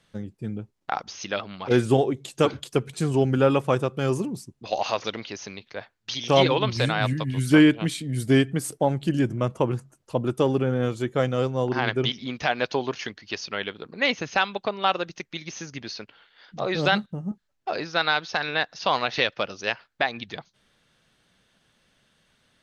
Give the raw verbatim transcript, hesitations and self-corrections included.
Sen gittiğinde. Abi silahım var. E, zo- kitap kitap için zombilerle fight atmaya hazır mısın? Hazırım kesinlikle. Bilgi oğlum seni hayatta tutacak. yüzde yetmiş yüzde yetmiş spam kill yedim. Ben tablet tableti alır, enerji kaynağını alır yani giderim. Bil, internet olur çünkü kesin öyle bir durum. Neyse sen bu konularda bir tık bilgisiz gibisin. O yüzden hı hı. o yüzden abi seninle sonra şey yaparız ya. Ben gidiyorum.